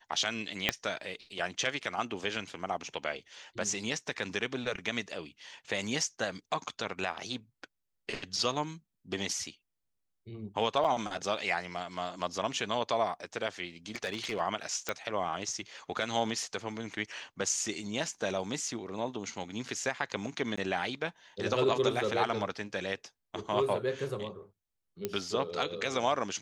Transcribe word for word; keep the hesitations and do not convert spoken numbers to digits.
عشان انيستا، يعني تشافي كان عنده فيجن في الملعب مش طبيعي، بس مم. انيستا كان دريبلر جامد قوي. فانيستا اكتر لعيب اتظلم بميسي. مم. هو طبعا ما اتظل- يعني ما ما ما اتظلمش ان هو طلع طلع في جيل تاريخي وعمل اسيستات حلوه مع ميسي، وكان هو ميسي تفاهم بينهم كبير. بس انيستا لو ميسي ورونالدو مش موجودين في الساحه، كان ممكن من اللعيبه اللي اللي تاخد خدوا الكره افضل لاعب في الذهبيه العالم كذا، مرتين ثلاثه. والكره الذهبيه كذا مره، مش بالظبط، أه، كذا مره، مش